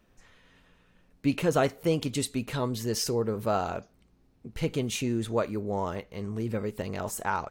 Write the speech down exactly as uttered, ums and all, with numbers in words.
because I think it just becomes this sort of uh, pick and choose what you want and leave everything else out.